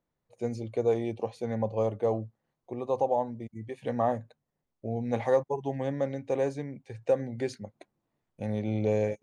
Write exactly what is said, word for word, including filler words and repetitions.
تنزل كده ايه، تروح سينما تغير جو. كل ده طبعا بي- بيفرق معاك. ومن الحاجات برضو مهمة ان انت لازم تهتم بجسمك. يعني ال-